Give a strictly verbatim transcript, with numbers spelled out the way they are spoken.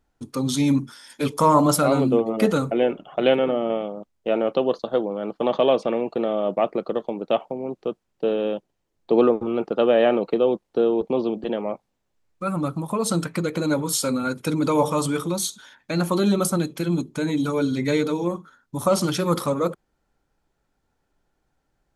التنظيم، القاعة يا عم مثلا ده كده. حاليا حاليا انا يعني يعتبر صاحبهم يعني، فانا خلاص انا ممكن ابعت لك الرقم بتاعهم، وانت ت- تقول لهم ان انت تابع يعني وكده، وت... وتنظم الدنيا معاهم. فاهمك. ما خلاص انت كده كده، انا بص انا الترم ده خلاص بيخلص. انا فاضل لي مثلا الترم التاني اللي هو اللي جاي ده، وخلاص انا شبه اتخرجت.